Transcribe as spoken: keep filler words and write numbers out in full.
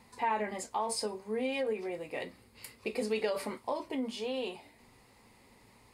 pattern is also really, really good because we go from open G